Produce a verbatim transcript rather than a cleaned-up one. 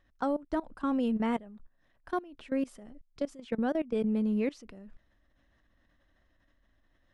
Oh, don't call me madam. Call me Teresa, just as your mother did many years ago.